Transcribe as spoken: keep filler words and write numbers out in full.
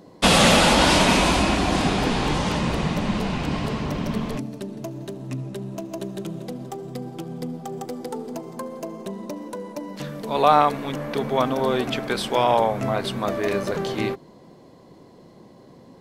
Olá, muito boa noite, pessoal, mais uma vez aqui